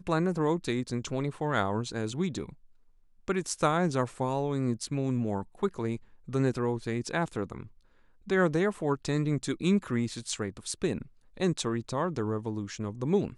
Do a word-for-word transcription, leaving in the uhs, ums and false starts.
The planet rotates in twenty-four hours as we do, but its tides are following its moon more quickly than it rotates after them. They are therefore tending to increase its rate of spin and to retard the revolution of the moon.